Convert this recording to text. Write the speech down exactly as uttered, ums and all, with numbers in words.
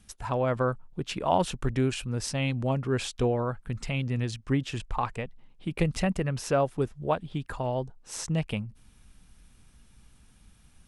however, which he also produced from the same wondrous store contained in his breeches pocket, he contented himself with what he called snicking.